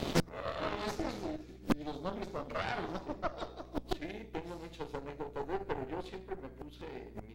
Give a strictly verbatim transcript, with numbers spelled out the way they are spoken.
Y los nombres tan raros, ¿no? Sí, tengo muchas anécdotas de él, pero yo siempre me puse